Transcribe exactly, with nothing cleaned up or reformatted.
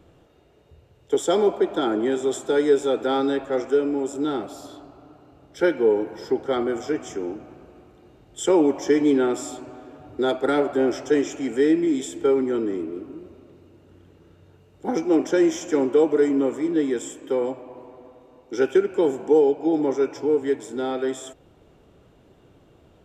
To samo pytanie zostaje zadane każdemu z nas. Czego szukamy w życiu? Co uczyni nas naprawdę szczęśliwymi i spełnionymi? Ważną częścią dobrej nowiny jest to, że tylko w Bogu może człowiek znaleźć